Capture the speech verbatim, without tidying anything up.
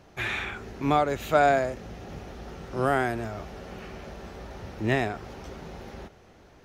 modified Rhino. Now,